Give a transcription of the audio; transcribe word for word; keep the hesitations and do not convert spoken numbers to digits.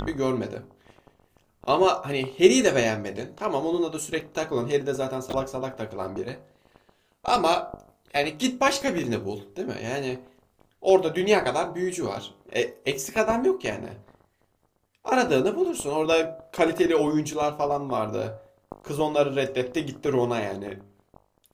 gibi görmedi. Ama hani Harry'i de beğenmedin. Tamam, onunla da sürekli takılan. Harry de zaten salak salak takılan biri. Ama yani git başka birini bul, değil mi? Yani orada dünya kadar büyücü var. E, eksik adam yok yani. Aradığını bulursun. Orada kaliteli oyuncular falan vardı. Kız onları reddetti, gitti Ron'a yani.